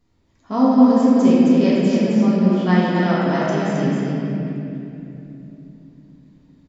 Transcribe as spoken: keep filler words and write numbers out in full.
How long does it take to get to Shin Sun Wu Flying Club by taxi?